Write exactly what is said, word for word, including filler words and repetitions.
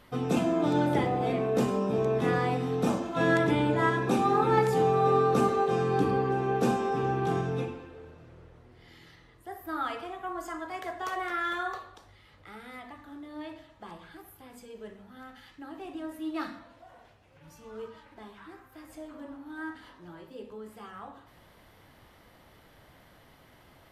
Rất giỏi, thế các con một tràng vào tay thật to nào. À các con ơi, bài hát Ra Chơi Vườn Hoa nói về điều gì nhỉ? Đúng rồi, bài hát Ra Chơi Vườn Hoa nói về cô giáo